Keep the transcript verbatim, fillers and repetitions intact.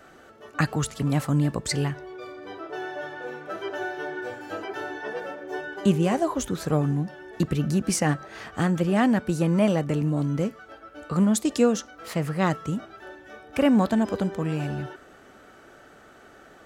ακούστηκε μια φωνή από ψηλά. Η διάδοχος του θρόνου, η πριγκίπισσα Ανδριάνα Πηγενέλα Ντελμόντε, γνωστή και ως Φευγάτη, κρεμόταν από τον πολυέλαιο.